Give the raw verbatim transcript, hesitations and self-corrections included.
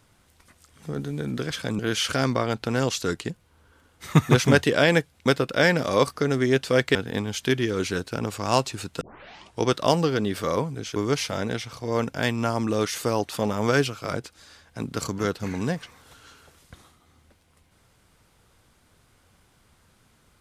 Er is geen, er is schijnbaar een toneelstukje. Dus met, die ene, met dat ene oog kunnen we hier twee keer in een studio zitten en een verhaaltje vertellen. Op het andere niveau, dus bewustzijn, is er gewoon een naamloos veld van aanwezigheid. En er gebeurt helemaal niks.